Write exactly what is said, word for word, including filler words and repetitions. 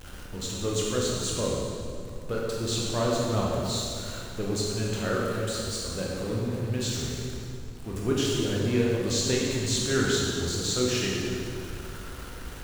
Most of those present spoke, but to the surprise of Malchus, there was an entire absence of that gloom and mystery with which the idea of a state conspiracy was associated.